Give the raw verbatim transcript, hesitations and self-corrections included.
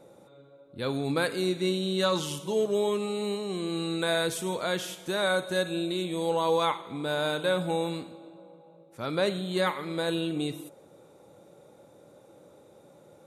يومئذ يصدر الناس أشتاتا ليروا أعمالهم فمن يعمل مثل